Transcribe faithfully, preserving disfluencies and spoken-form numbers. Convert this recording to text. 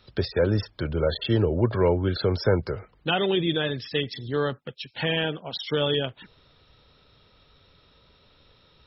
spécialiste de la Chine au Woodrow Wilson Center. Not only the United States and Europe, but Japan, Australia,